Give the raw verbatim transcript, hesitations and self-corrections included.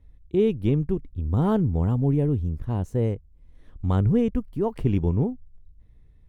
এই গে'মটোত ইমান মৰামৰি আৰু হিংসা আছে। মানুহে এইটো কিয় খেলিবনো?